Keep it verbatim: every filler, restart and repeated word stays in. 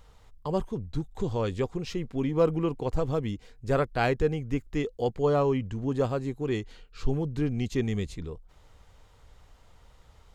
আমার খুব দুঃখ হয় যখন সেই পরিবারগুলোর কথা ভাবি যারা টাইটানিক দেখতে অপয়া ওই ডুবোজাহাজে করে সমুদ্রের নিচে নেমেছিল।